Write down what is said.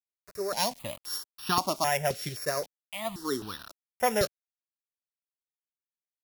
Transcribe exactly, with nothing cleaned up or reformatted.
store outfits. Shopify helps you sell everywhere, from their